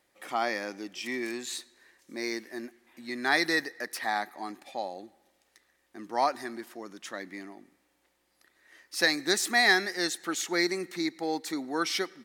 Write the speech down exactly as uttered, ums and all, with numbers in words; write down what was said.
Achaia, the Jews made an united attack on Paul and brought him before the tribunal, saying, "This man is persuading people to worship